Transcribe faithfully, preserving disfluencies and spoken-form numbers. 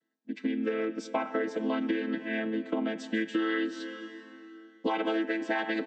between the, the spot price of London and the COMEX futures. A lot of other things happening.